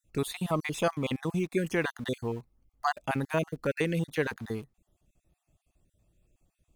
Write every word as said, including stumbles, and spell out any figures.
ਤੁਸੀਂ ਹਮੇਸ਼ਾ ਮੈਨੂੰ ਹੀ ਕਿਉਂ ਝਿੜਕਦੇ ਹੋ, ਪਰ ਅਨਘਾ ਨੂੰ ਕਦੇ ਨਹੀਂ ਝਿੜਕਦੇ?